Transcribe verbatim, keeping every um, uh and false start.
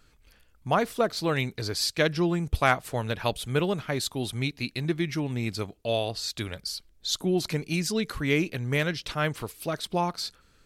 MyFlexLearning is a scheduling platform that helps middle and high schools meet the individual needs of all students. Schools can easily create and manage time for flex blocks,